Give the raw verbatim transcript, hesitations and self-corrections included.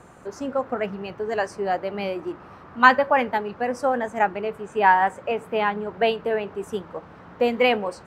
Los cinco corregimientos de la ciudad de Medellín. Más de cuarenta mil personas serán beneficiadas este año veinte veinticinco. Tendremos